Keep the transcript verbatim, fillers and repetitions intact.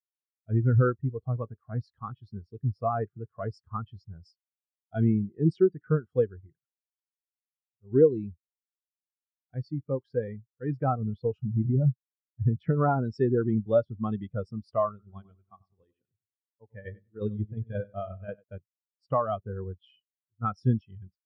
I've even heard people talk about the Christ consciousness. Look inside for the Christ consciousness. I mean, insert the current flavor here. But really, I see folks say, praise God on their social media, and then turn around and say they're being blessed with money because some star is in line with a constellation. Okay, really, you think that uh, that, that star out there, which is not sentient,